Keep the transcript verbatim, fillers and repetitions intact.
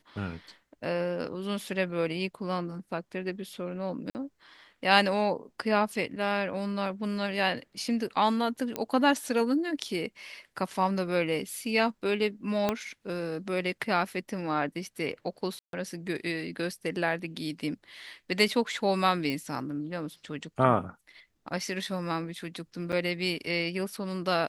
Evet. Ee, uzun süre böyle iyi kullandığın takdirde bir sorun olmuyor. Yani o kıyafetler, onlar bunlar, yani şimdi anlattık o kadar sıralanıyor ki kafamda. Böyle siyah, böyle mor, e, böyle kıyafetim vardı işte okul sonrası gö- e, gösterilerde giydiğim. Ve de çok şovmen bir insandım, biliyor musun, çocuktum. Aa, Aşırı şovmen bir çocuktum. Böyle bir e, yıl sonunda